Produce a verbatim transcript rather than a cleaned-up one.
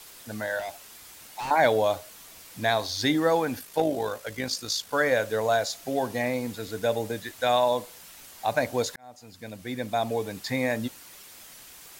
Namara. Iowa now zero and four against the spread their last four games as a double-digit dog. I think Wisconsin's going to beat them by more than ten.